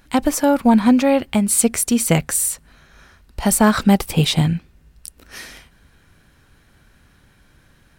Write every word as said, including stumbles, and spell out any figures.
Episode one hundred sixty-six, Pesach Meditation.